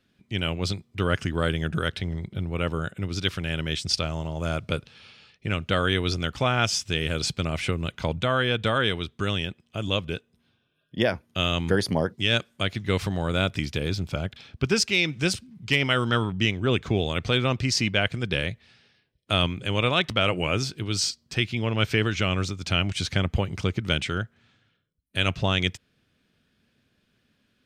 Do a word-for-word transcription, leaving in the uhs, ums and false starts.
you know, wasn't directly writing or directing and whatever. And it was a different animation style and all that. But, you know, Daria was in their class. They had a spinoff show called Daria. Daria was brilliant. I loved it. Yeah. Um, very smart. Yeah. I could go for more of that these days, in fact. But this game, this game I remember being really cool. And I played it on P C back in the day. Um, and what I liked about it was it was taking one of my favorite genres at the time, which is kind of point and click adventure, and applying it